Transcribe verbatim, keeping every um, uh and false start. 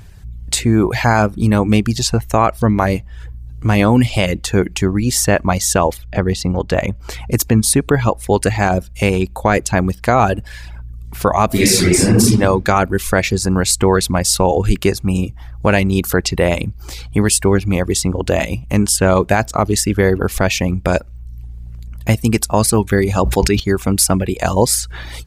to have, you know, maybe just a thought from my my own head to, to reset myself every single day. It's been super helpful to have a quiet time with God for obvious reasons. You know, God refreshes and restores my soul. He gives me what I need for today. He restores me every single day. And so that's obviously very refreshing, but I think it's also very helpful to hear from somebody else,